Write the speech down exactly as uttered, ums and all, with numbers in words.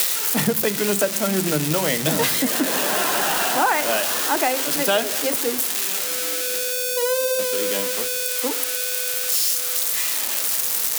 Thank goodness that tone isn't annoying. All right. Right. Okay. What's the tone? Yes, please. That's what you're going for. Ooh.